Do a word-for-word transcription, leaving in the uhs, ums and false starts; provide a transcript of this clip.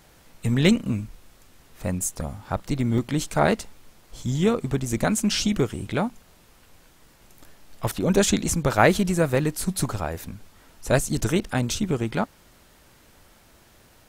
Im linken Fenster habt ihr die Möglichkeit, hier über diese ganzen Schieberegler auf die unterschiedlichsten Bereiche dieser Welle zuzugreifen. Das heißt, ihr dreht einen Schieberegler